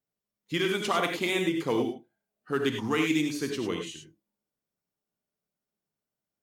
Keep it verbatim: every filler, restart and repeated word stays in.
He doesn't try to candy coat her degrading situation.